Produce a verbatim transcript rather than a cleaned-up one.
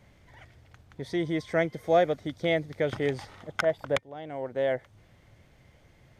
You see he's trying to fly, but he can't because he's attached to that line over there.